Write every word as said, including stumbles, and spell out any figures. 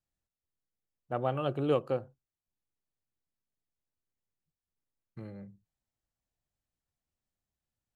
Đáp án nó là cái lược cơ. Ừ.